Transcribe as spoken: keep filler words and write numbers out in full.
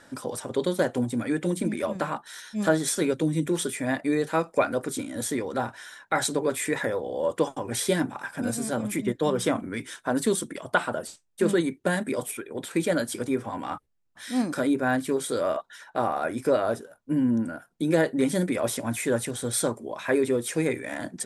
口差不多都在东京嘛，因为东京比较大，它嗯是一个东京都市圈，因为它管的不仅是有的二十多个区，还有多少个县吧，可能是这种，嗯嗯具体多少个县我没，反正就是比较大的，就是一嗯般比较主流推荐的几个地方嘛。嗯可能一般就是呃一个嗯，应该年轻人比较喜欢去的就是涩谷，还有就是秋叶原。